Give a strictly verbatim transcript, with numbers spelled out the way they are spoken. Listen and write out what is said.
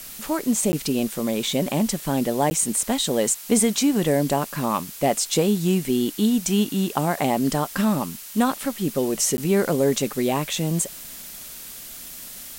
For important safety information and to find a licensed specialist, visit Juvederm dot com. That's J U V E D E R M dot com. Not for people with severe allergic reactions,